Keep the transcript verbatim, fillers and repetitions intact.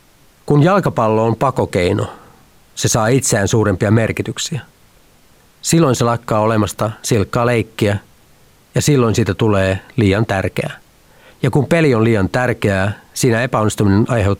Kun jalkapallo on pakokeino, se saa itseään suurempia merkityksiä. Silloin se lakkaa olemasta silkkaa leikkiä ja silloin siitä tulee liian tärkeää. Ja kun peli on liian tärkeää, siinä epäonnistuminen aiheuttaa